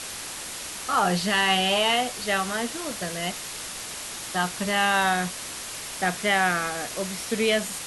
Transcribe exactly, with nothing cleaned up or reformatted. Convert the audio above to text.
Ó, já é, já é uma ajuda, né? Dá pra, dá pra obstruir as